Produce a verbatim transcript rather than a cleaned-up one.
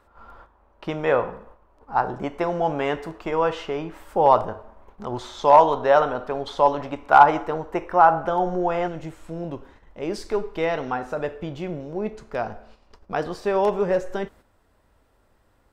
que, meu, ali tem um momento que eu achei foda. O solo dela, meu, tem um solo de guitarra e tem um tecladão moendo de fundo. É isso que eu quero, mas sabe, é pedir muito, cara. Mas você ouve o restante